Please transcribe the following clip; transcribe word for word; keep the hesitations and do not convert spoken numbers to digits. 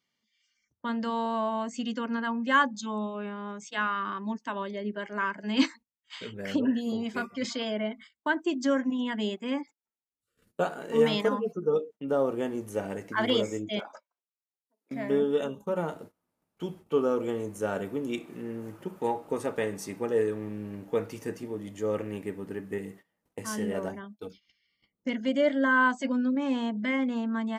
Quando si ritorna da un viaggio, eh, si ha molta voglia di parlarne, È vero, quindi mi fa confermo. piacere. Quanti giorni avete? Ma O è ancora meno? tutto da, da organizzare, ti dico la Avreste? verità. Ok. Beh, È ancora tutto da organizzare, quindi mm, tu co- cosa pensi? Qual è un quantitativo di giorni che potrebbe essere Allora, adatto? per vederla secondo me bene in maniera